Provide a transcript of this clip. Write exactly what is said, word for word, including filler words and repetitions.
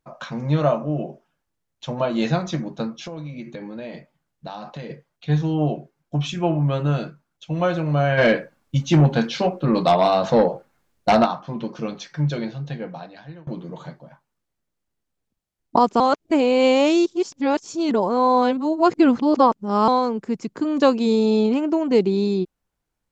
강렬하고 정말 예상치 못한 추억이기 때문에 나한테 계속 곱씹어 보면은 정말 정말 잊지 못할 추억들로 남아서 나는 앞으로도 그런 즉흥적인 선택을 많이 하려고 노력할 거야. 맞아. 되게 싫어, 싫어. 뭐가 싫어. 난 그 즉흥적인 행동들이